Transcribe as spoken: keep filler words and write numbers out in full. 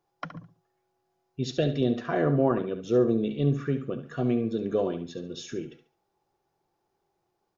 He spent the entire morning observing the infrequent comings and goings in the street.